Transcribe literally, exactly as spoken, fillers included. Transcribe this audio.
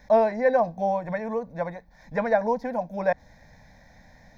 เออเฮียเรื่องของกูอย่ามารู้อย่ามาอย่ามาอยากรู้ชีวิตของกูเลย